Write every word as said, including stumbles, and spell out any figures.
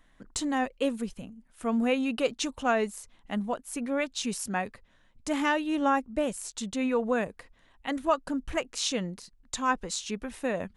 to know everything from where you get your clothes and what cigarettes you smoke to how you like best to do your work and what complexioned typist you prefer.